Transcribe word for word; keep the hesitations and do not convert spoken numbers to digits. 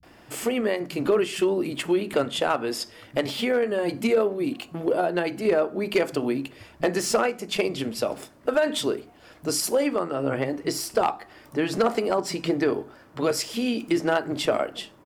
free man can go to shul each week on Shabbos and hear an idea week, an idea week after week, and decide to change himself eventually. The slave, on the other hand, is stuck. There's nothing else he can do because he is not in charge.